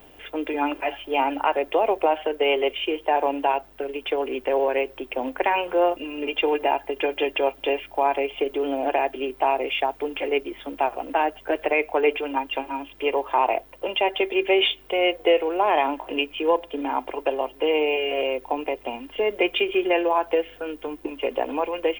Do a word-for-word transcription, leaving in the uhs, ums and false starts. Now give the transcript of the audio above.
Sfântul Ioan Casian are doar o clasă de elevi și este arondat liceului teoretic Ion Creangă. Liceul de arte George Georgescu are sediul în reabilitare și atunci elevii sunt arondați către Colegiul Național Spiru Haret. În ceea ce privește derularea în condiții optime a probelor de competențe, deciziile luate sunt în funcție de numărul de